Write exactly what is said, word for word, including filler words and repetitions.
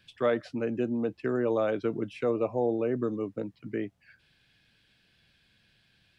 strikes and they didn't materialize, it would show the whole labor movement to be